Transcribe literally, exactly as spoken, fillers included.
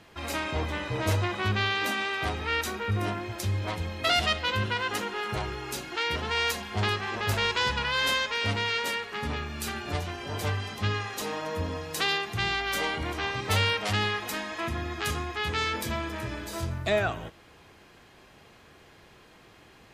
L